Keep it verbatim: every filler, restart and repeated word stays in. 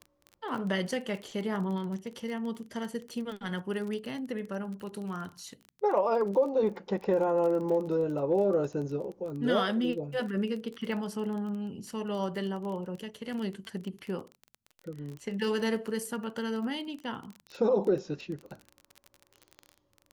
No, vabbè, già chiacchieriamo, ma chiacchieriamo tutta la settimana, pure il weekend mi pare un po' too much. Però è un conto di chiacchierare nel mondo del lavoro, nel senso quando No, è, e mica, vabbè, mica chiacchieriamo solo, solo del lavoro, chiacchieriamo di tutto e di più. capito? Se devo vedere pure sabato e la domenica, Solo questo ci fa.